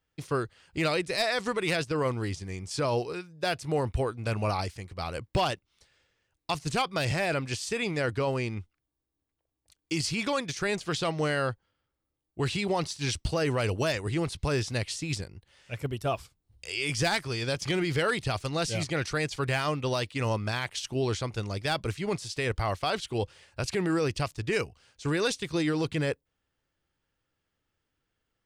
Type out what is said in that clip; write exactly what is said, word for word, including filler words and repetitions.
for, you know, it's, everybody has their own reasoning, so that's more important than what I think about it. But off the top of my head, I'm just sitting there going, is he going to transfer somewhere where he wants to just play right away, where he wants to play this next season? That could be tough. Exactly. That's going to be very tough unless yeah. he's going to transfer down to like, you know, a MAC school or something like that. But if he wants to stay at a Power Five school, that's going to be really tough to do. So realistically, you're looking at